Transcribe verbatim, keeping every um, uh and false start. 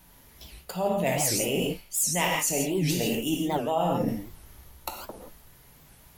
Conversely, snacks are usually eaten alone.